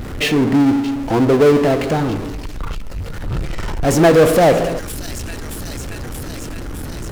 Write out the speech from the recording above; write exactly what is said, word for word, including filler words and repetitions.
she'll be on the way back down. As a matter of fact,